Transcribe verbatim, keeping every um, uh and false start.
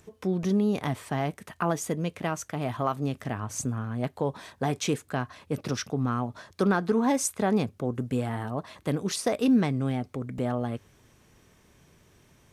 půdný efekt, ale sedmikráska je hlavně krásná, jako léčivka je trošku málo. To na druhé straně podběl, ten už se i jmenuje podbělek.